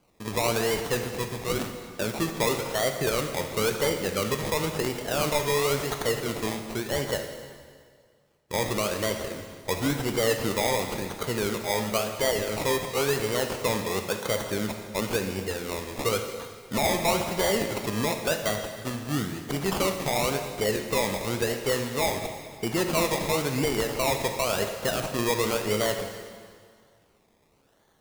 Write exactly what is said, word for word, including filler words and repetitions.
Regarding twenty-fifty, empty both at five p m on Thursday, November seventeenth, and our rollover is taken through to Asia. Also not to mention, our booth began to volunteers continued on that day until early the next number of questions on the media on the first. My advice today is to not let that be rude. Give yourself time to get it done on the day getting wrong. It gets over one hundred minutes after five to ask the government the answer.